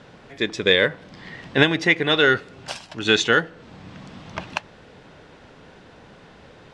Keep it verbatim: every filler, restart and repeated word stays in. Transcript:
Connected to there. And then we take another resistor